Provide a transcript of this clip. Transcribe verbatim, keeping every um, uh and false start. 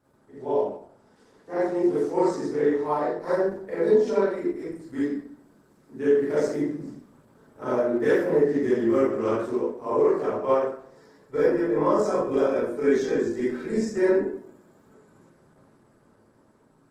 evolve. That means the force is very high, and eventually it will, because it uh, definitely deliver blood to aorta, but when the amount of blood pressure is decreased, then